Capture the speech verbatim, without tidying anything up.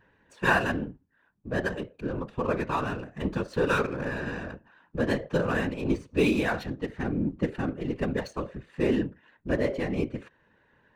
فعلا بدأت لما اتفرجت على الانترستيلر بدأت تقرا يعني ايه نسبية عشان تفهم تفهم ايه اللي كان بيحصل في الفيلم. بدأت يعني ايه تفهم